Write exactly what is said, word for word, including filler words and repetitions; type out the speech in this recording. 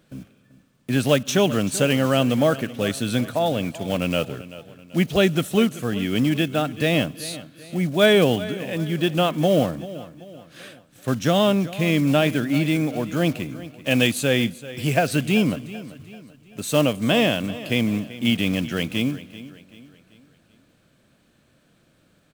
It is like children sitting around the marketplaces and calling to one another. We played the flute for you, and you did not dance. We wailed, and you did not mourn. For John came neither eating or drinking, and they say, he has a demon. The Son of Man came eating and drinking.